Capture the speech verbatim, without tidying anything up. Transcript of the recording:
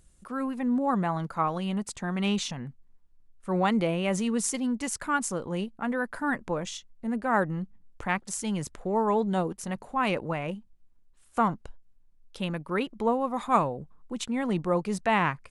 grew even more melancholy in its termination. For one day, as he was sitting disconsolately under a currant bush in the garden, practicing his poor old notes in a quiet way, thump, came a great blow of a hoe which nearly broke his back.